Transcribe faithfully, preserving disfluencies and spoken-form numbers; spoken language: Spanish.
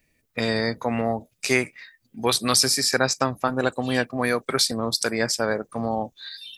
Eh, como que vos, no sé si serás tan fan de la comida como yo, pero sí me gustaría saber cómo